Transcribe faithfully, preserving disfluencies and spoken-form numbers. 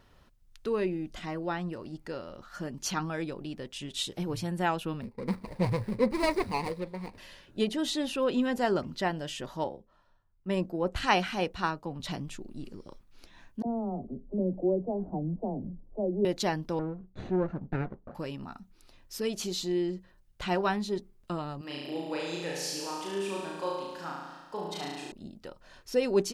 对于台湾有一个很强而有力的支持。哎，我现在要说美国的好话，我不知道是好还是不好。也就是说，因为在冷战的时候，美国太害怕共产主义了。那美国在韩战、在越战都吃了很大的亏嘛，所以其实台湾是呃美国唯一的希望，就是说能够抵抗共产主义的。所以我记